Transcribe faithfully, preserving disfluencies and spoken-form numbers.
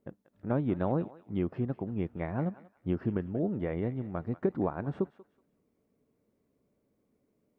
Nói gì nói, nhiều khi nó cũng nghiệt ngã lắm. Nhiều khi mình muốn vậy nhưng mà cái kết quả nó xuất